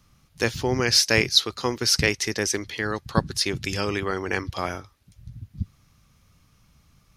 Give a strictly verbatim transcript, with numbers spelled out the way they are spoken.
Their former estates were confiscated as imperial property of the Holy Roman Empire.